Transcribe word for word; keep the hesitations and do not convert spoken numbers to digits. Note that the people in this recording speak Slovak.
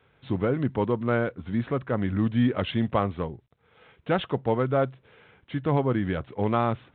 sú veľmi podobné s výsledkami ľudí a šimpanzov. Ťažko povedať, či to hovorí viac o nás